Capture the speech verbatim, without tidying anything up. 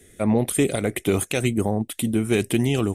a montré à l'acteur Cary Grant qui devait tenir le